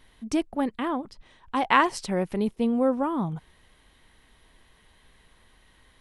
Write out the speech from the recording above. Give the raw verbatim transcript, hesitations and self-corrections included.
Dick went out. I asked her if anything were wrong.